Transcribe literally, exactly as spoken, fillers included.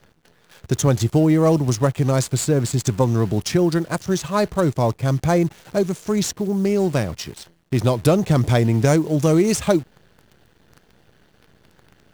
The twenty-four-year-old was recognised for services to vulnerable children after his high-profile campaign over free school meal vouchers. He's not done campaigning though, although he is hopeful